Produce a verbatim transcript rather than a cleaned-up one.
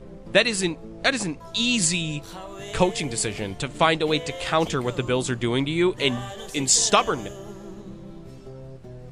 That isn't that is an easy coaching decision to find a way to counter what the Bills are doing to you, and in stubbornness.